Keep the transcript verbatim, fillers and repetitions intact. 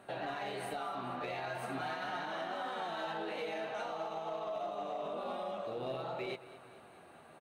này xong bẹt mà lia to của